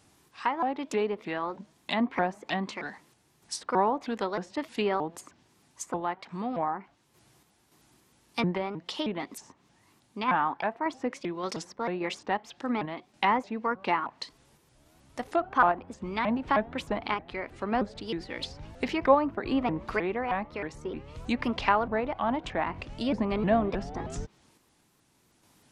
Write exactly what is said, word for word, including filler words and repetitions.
Highlight a data field and press Enter. Scroll through the list of fields, select More, and then Cadence. Now F R sixty will display your steps per minute as you work out. The Footpod is ninety-five percent accurate for most users. If you're going for even greater accuracy, you can calibrate it on a track using a known distance.